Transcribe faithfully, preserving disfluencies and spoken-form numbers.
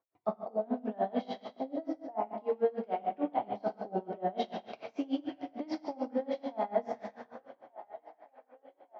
A comb brush. In this pack, you will get two types of comb brush. See, this comb brush has